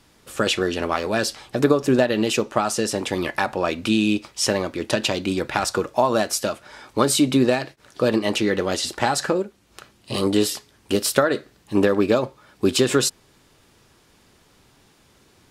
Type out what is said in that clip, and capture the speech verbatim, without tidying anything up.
fresh version of iOS. You have to go through that initial process, entering your Apple I D, setting up your Touch I D, your passcode, all that stuff. Once you do that, go ahead and enter your device's passcode and just get started. And there we go. We just received